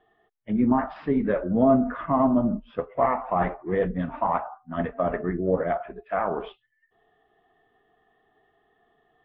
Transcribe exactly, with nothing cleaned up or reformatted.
And you might see that one common supply pipe where it had been hot, ninety-five degree water out to the towers,